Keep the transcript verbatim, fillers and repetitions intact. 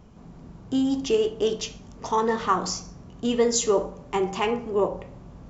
E J H Corner House Evans Road and Tank Road